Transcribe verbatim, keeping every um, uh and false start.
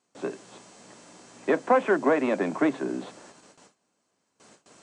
If pressure gradient increases,